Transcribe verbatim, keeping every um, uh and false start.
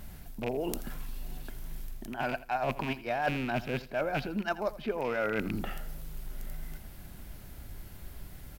ball. And I, I kom in yard and I said, I said, now what's your errand?